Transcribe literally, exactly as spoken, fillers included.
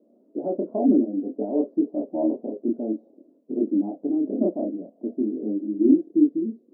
It has a common name, the galaxy cephalopod, because it has not been identified yet. This is a new species.